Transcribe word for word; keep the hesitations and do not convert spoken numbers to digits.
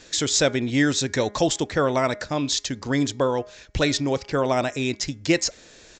Six or seven years ago, Coastal Carolina comes to Greensboro, plays North Carolina A and T, gets